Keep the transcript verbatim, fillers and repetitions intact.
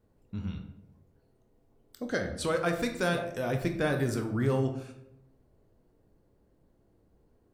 Mm-hmm. Okay, so I, I think that I think that is a real